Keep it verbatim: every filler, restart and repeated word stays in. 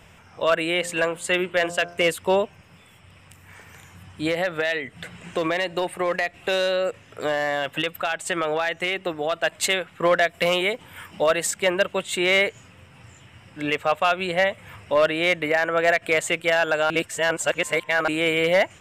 और ये स्लंग से भी पहन सकते हैं इसको। ये है वेल्ट। तो मैंने दो प्रोडक्ट फ्लिपकार्ट से मंगवाए थे, तो बहुत अच्छे प्रोडक्ट हैं ये। और इसके अंदर कुछ ये लिफाफा भी है और ये डिज़ाइन वगैरह कैसे क्या लगा लिख ये ये है।